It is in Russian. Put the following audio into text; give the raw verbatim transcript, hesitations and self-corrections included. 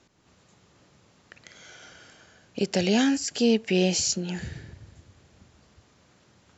итальянские песни